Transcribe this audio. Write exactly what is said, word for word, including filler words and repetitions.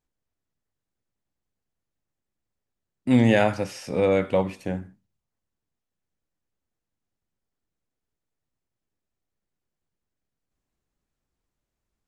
Ja, das äh, glaube ich dir.